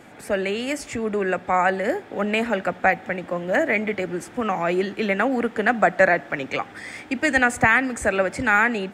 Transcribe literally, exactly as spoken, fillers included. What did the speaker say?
So lace சூடு உள்ள பால் ஒன்றே கால் கப் ஆட் பண்ணிக்கோங்க. ரெண்டு டேபிள் ஸ்பூன் ஆயில் இல்லைனா உருக்குன்னா பட்டர் ஆட் பண்ணிக்கலாம். இப்போ இதை நான் ஸ்டாண்ட் மிக்சரில் வச்சு நான் நீட்